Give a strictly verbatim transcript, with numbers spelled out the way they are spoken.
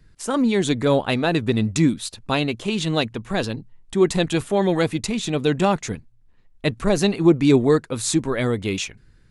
Some years ago I might have been induced, by an occasion like the present, to attempt a formal refutation of their doctrine. At present it would be a work of supererogation.